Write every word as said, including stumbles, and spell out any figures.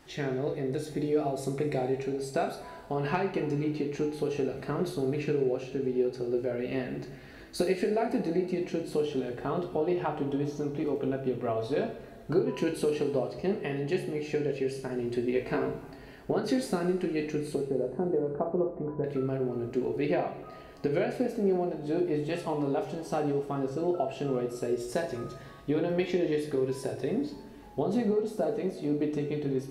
channel. In this video, I'll simply guide you through the steps on how you can delete your Truth Social account, so make sure to watch the video till the very end. So if you'd like to delete your Truth Social account, all you have to do is simply open up your browser, go to truth social dot com, and just make sure that you're signed into the account. Once you're signed into your Truth Social account, there are a couple of things that you might want to do over here. The very first thing you want to do is just on the left hand side, you'll find this little option where it says settings. You want to make sure to just go to settings. Once you go to settings, you'll be taken to this